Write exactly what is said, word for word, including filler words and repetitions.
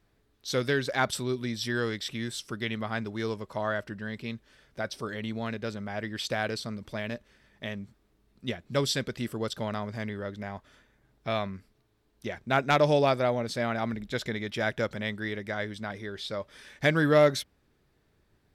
So there's absolutely zero excuse for getting behind the wheel of a car after drinking. That's for anyone. It doesn't matter your status on the planet. And yeah, no sympathy for what's going on with Henry Ruggs now. Um, yeah, not not a whole lot that I want to say on it. I'm gonna, just going to get jacked up and angry at a guy who's not here. So Henry Ruggs,